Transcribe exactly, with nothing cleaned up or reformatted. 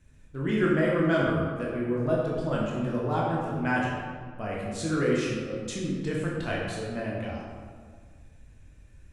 The reader may remember that we were led to plunge into the labyrinth of magic by a consideration of two different types of man-god.